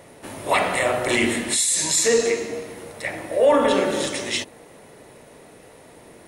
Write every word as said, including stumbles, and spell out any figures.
what they are believing sincerely, then always in this tradition.